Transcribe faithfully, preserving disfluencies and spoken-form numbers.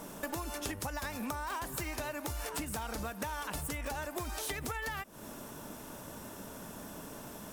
bun și falang ma sigar bun ci zarbada sigar bun și falang